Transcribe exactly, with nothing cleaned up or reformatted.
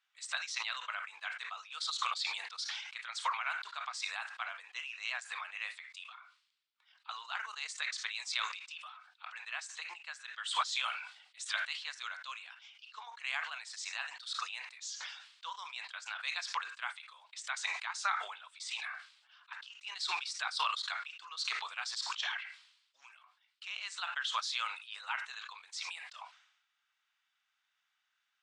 Está diseñado para brindarte valiosos conocimientos que transformarán tu capacidad para vender ideas de manera efectiva. A lo largo de esta experiencia auditiva, aprenderás técnicas de persuasión, estrategias de oratoria y cómo crear la necesidad en tus clientes. Todo mientras navegas por el tráfico, estás en casa o en la oficina. Aquí tienes un vistazo a los capítulos que podrás escuchar. uno. ¿Qué es la persuasión y el arte del convencimiento?